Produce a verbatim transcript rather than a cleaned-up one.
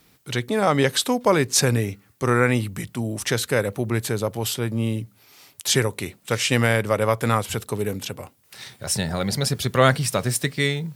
Řekni nám, jak stoupaly ceny prodaných bytů v České republice za poslední tři roky. Začněme dva tisíce devatenáct před covidem třeba. Jasně, ale my jsme si připravili nějaké statistiky,